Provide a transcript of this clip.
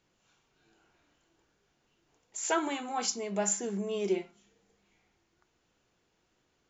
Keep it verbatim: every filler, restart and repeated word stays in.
самые мощные басы в мире